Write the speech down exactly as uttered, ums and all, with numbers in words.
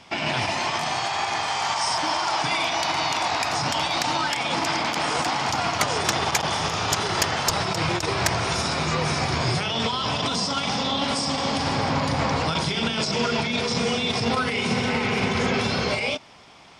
twenty-three.